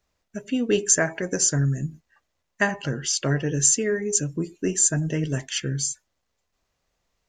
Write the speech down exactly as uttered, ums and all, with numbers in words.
A few weeks after the sermon, Adler started a series of weekly Sunday lectures.